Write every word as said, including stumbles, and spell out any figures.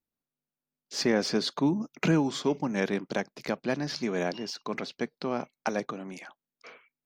Ceausescu rehusó poner en práctica planes liberales con respecto a, a la economía.